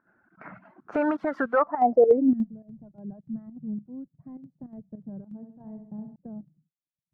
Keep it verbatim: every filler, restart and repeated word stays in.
تیمی که تو دو پنجره نقل و انتقالات محروم بود، پنج تا از ستاره‌هاش رو از دست داد.